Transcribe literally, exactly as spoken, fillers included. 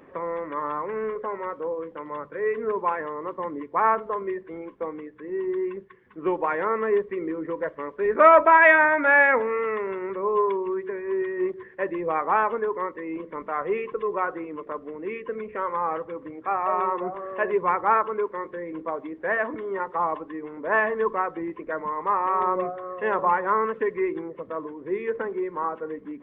Toma um, toma dois, toma três, meu baiano, tome quatro, tome cinco, tome seis. Ô baiano, esse meu jogo é francês. Ô baiano é um, dois, três. É devagar quando eu cantei em Santa Rita, lugar de moça bonita, me chamaram pra eu brincar. É devagar quando eu cantei em Pau de Ferro, minha cabo de um berro, meu cabrito quer mamar. É a baiana, cheguei em Santa Luzia, sangue mata, leite